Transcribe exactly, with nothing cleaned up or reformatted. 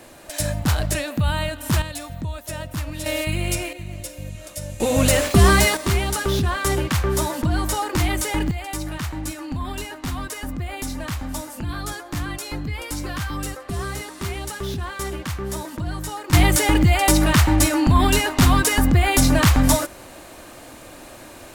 Отрываются любовь от земли, улетает небо шарик. Он был в форме сердечка, ему легко, беспечно. Он знал, это не вечно. Улетает небо шарик. Он был в форме сердечка, ему легко, беспечно. Он